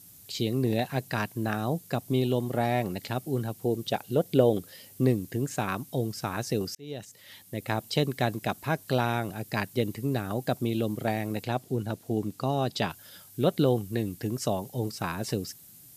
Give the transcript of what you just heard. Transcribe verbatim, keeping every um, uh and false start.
เฉียงเหนืออากาศหนาวกับมีลมแรงนะครับอุณหภูมิจะลดลง หนึ่งถึงสาม องศาเซลเซียสนะครับเช่นกันกับภาคกลางอากาศเย็นถึงหนาวกับมีลมแรงนะครับอุณหภูมิก็จะลดลง หนึ่งถึงสอง องศาเซลเซียส